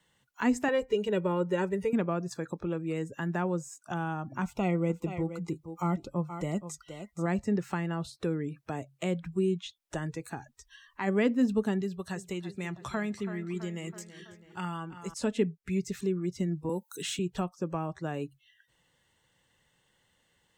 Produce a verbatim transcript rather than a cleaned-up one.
I started thinking about the, I've been thinking about this for a couple of years, and that was um, after I read, the, I book, read the book, The Art, of, Art Death, of Death, Writing the Final Story by Edwidge Danticat. I read this book, and this book has stayed with me. I'm currently rereading it. Um, it's such a beautifully written book. She talks about like